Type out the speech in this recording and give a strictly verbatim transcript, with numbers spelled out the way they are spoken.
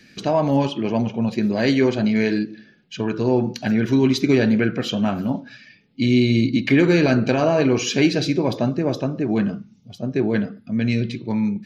Estábamos, los vamos conociendo a ellos a nivel, sobre todo a nivel futbolístico y a nivel personal, ¿no? Y, y creo que la entrada de los seis ha sido bastante, bastante buena, bastante buena. Han venido chicos con,